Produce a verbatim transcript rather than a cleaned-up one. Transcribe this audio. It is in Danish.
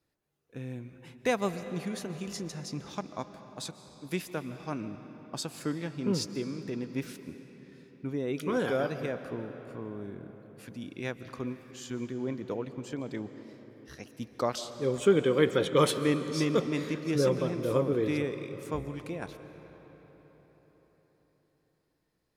Øh, der hvor Whitney Houston hele tiden tager sin hånd op, og så vifter med hånden, og så følger hendes mm. stemme denne viften. Nu vil jeg ikke oh, ja. gøre det her på, på øh, fordi jeg vil kun synge det uendeligt dårligt. Hun synger det jo rigtig godt. Ja, hun synger det jo rigtig faktisk godt. Men, men, men det bliver simpelthen for, det er for vulgært.